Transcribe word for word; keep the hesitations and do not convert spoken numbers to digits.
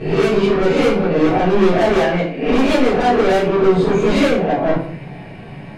dieci per cento delle famiglie italiane ritiene fatto reddito insufficiente